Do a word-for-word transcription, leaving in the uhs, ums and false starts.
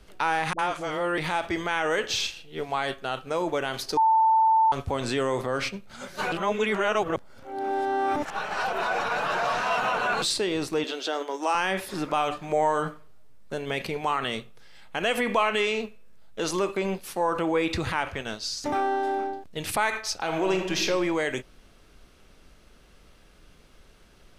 I have a very happy marriage. You might not know, but I'm still one point oh version. There's nobody read over. Say is, ladies and gentlemen, life is about more than making money. And everybody is looking for the way to happiness. In fact, I'm willing to show you where the